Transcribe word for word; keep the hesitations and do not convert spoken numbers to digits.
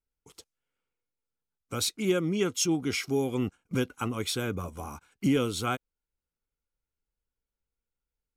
Was ihr mir zugeschworen, wird an euch selber wahr. Ihr seid